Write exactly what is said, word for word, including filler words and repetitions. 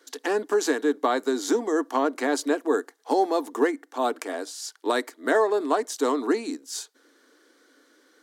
And presented by the Zoomer Podcast Network, home of great podcasts like Marilyn Lightstone Reads.